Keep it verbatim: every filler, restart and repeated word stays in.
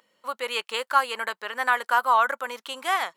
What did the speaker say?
பெரிய கேக்கா என்னோட பிறந்த நாளுக்காக ஆர்டர் பண்ணிருக்கீங்க?